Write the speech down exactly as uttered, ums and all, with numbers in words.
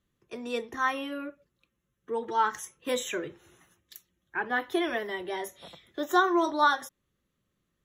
in the entire Roblox history. I'm not kidding right now, guys. So it's on Roblox.